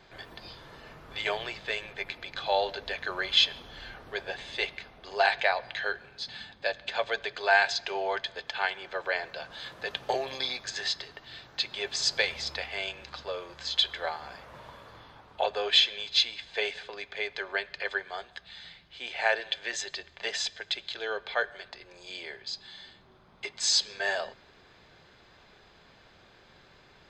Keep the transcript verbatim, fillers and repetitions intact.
The only thing that could be called a decoration were the thick, blackout curtains that covered the glass door to the tiny veranda that only existed to give space to hang clothes to dry. Although Shinichi faithfully paid the rent every month, he hadn't visited this particular apartment in years. It smelled.